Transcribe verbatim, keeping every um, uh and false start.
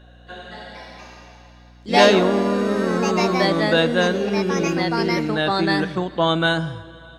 لينبذن في الحطمة